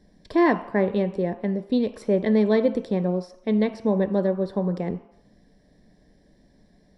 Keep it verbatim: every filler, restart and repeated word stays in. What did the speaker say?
"Cab!" cried Anthea, and the phoenix hid, and they lighted the candles, and next moment Mother was home again.